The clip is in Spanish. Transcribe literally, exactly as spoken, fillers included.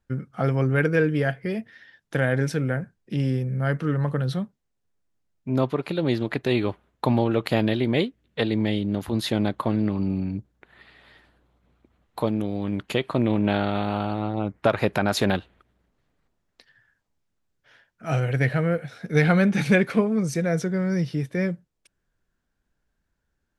al volver del viaje traer el celular y no hay problema con eso. No, porque lo mismo que te digo, como bloquean el email, el email no funciona con un, con un, ¿qué? Con una tarjeta nacional. A ver, déjame, déjame entender cómo funciona eso que me dijiste.